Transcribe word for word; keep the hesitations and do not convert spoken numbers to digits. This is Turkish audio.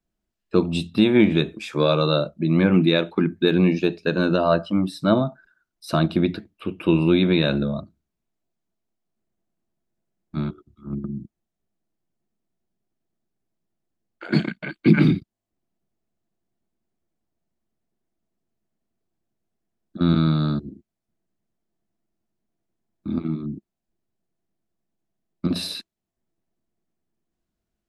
Çok ciddi bir ücretmiş bu arada. Bilmiyorum diğer kulüplerin ücretlerine de hakim misin ama sanki bir tık tu- tuzlu gibi geldi bana. Hı. Hmm. Hmm.